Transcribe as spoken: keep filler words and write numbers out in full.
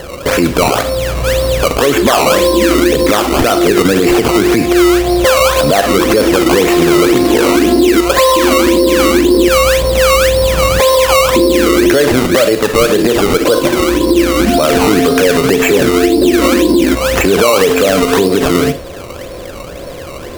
He's gone. Approach by. It dropped sharply for maybe sixty feet. And that was just what Grayson was looking for. Grayson's buddy prepared to ditch his equipment, while he prepared to ditch him. She was always trying to prove it to me.